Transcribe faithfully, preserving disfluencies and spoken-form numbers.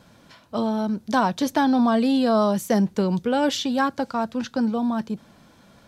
Da, aceste anomalii se întâmplă și iată că atunci când luăm atitudine